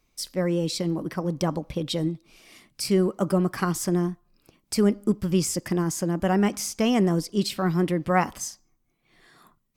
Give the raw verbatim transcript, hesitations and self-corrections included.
variation, what we call a double pigeon, to a Gomukhasana, to an Upavisa Konasana, but I might stay in those each for one hundred breaths.